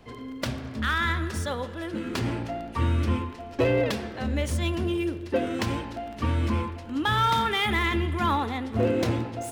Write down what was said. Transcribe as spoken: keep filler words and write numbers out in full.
I'm so blue, missing you, moaning and groaning.